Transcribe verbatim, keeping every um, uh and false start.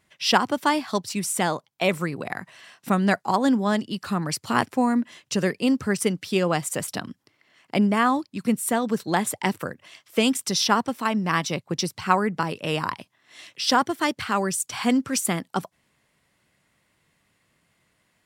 Shopify helps you sell everywhere, from their all-in-one e-commerce platform to their in-person P O S system. And now you can sell with less effort thanks to Shopify Magic, which is powered by A I. Shopify powers ten percent of